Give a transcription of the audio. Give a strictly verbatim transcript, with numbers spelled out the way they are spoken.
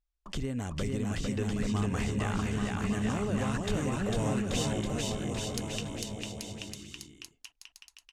Kire namba igĩrĩ macindano-inĩ ma mahenya na nowe wake wa